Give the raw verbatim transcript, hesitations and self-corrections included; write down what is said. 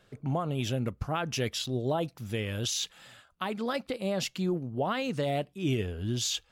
monies into projects like this. I'd like to ask you why that is,